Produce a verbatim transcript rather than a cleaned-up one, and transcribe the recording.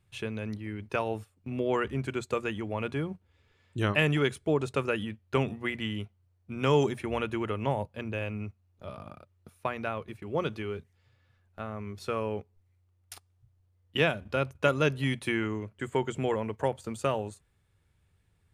and you delve more into the stuff that you want to do. Yeah. And you explore the stuff that you don't really know if you want to do it or not, and then uh, find out if you want to do it. Um, so yeah, that that led you to to focus more on the props themselves.